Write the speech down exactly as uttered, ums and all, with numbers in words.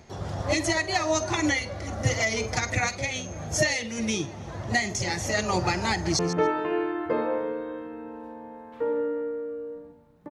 Enti ade a wo kana kakrakan say no ni na nti ase no ba na de